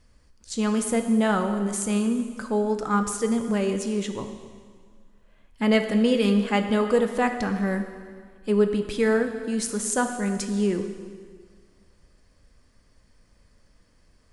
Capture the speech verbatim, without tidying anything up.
She only said no in the same cold, obstinate way as usual. And if the meeting had no good effect on her, it would be pure, useless suffering to you.